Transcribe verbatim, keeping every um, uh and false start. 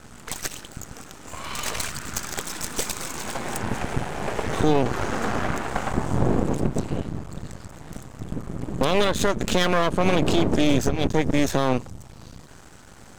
Cool. Well, I'm going to shut the camera off. I'm going to keep these. I'm going to take these home.